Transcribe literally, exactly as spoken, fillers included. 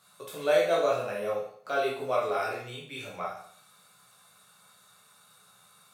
थुनलाइ दावगाहोनायाव काली कुमार लाहारीनि बिहोमा।